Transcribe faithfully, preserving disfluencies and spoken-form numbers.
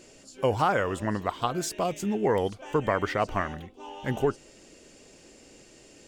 Ohio is one of the hottest spots in the world for barbershop harmony, and Cort-